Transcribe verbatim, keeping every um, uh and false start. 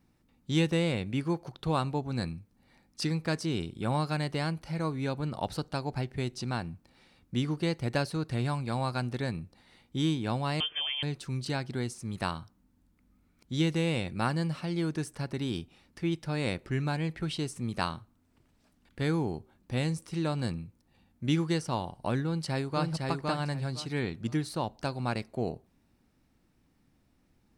이에 대해 미국 국토안보부는 지금까지 영화관에 대한 테러 위협은 없었다고 발표했지만 미국의 대다수 대형 영화관들은 이 영화의 을 중지하기로 했습니다. 이에 대해 많은 할리우드 스타들이 트위터에 불만을 표시했습니다. 배우 벤 스틸러는 미국에서 언론 자유가 협박당하는 현실을 믿을 수 없다고 말했고